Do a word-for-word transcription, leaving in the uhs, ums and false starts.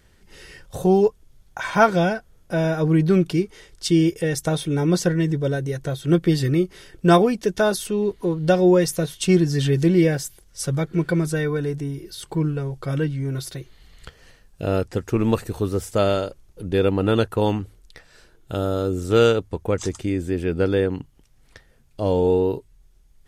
خو هغه اوریدونکو چې تاسو نامه سره نه دی بلد یا تاسو نه پیژنئ ناغوی ته تاسو دغه وایي تاسو چیرې زیږیدلی یاست سبق مو کوم ځای ویلی دی سکول او کالج یونیورسټي تر ټولو مخکې خو زه ستا ډېره مننه کوم زه په کوټه کې زیږیدلی یم او